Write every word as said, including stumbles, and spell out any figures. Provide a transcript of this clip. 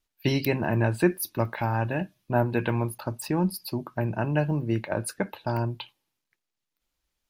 Wegen einer Sitzblockade nahm der Demonstrationszug einen anderen Weg als geplant.